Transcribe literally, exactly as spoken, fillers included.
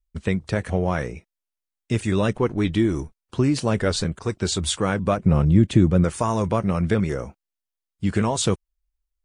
Think Tech Hawaii. If you like what we do, please like us and click the subscribe button on YouTube and the follow button on Vimeo. You can also